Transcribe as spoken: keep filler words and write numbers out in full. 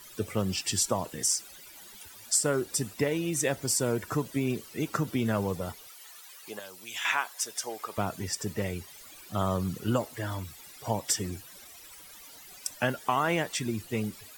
the plunge to start this. So today's episode could be, it could be no other. You know, we had to talk about this today. Um, lockdown part two. And I actually think